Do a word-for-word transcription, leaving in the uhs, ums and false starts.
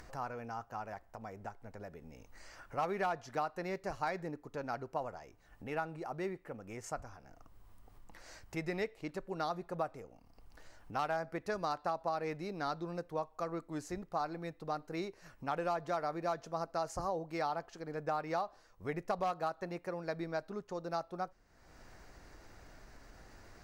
තාර වෙන ආකාරයක් තමයි දක්නට ලැබෙන්නේ. රවිරාජ් ඝාතනයේට හය දිනකට නඩු පවරයි නිරංගි අබේවික්‍රමගේ සටහන. තිදෙනෙක් හිටපු නාවික බටයවුන්. නාරායන්පිට මාතාපාරයේදී නාදුරන තුවක්කරුවෙකු විසින් පාර්ලිමේන්තු මන්ත්‍රී නඩරාජා රවිරාජ් මහතා සහ ඔහුගේ ආරක්ෂක නිලධාරියා වෙඩි තබා ඝාතනය කරනු ලැබීම ඇතුළු චෝදනා තුනක්